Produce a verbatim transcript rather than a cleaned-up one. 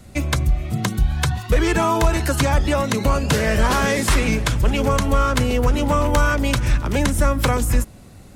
Baby, don't worry, cause you're the only one that I see. When you want, want me, when you want, want me, I'm in San Francisco.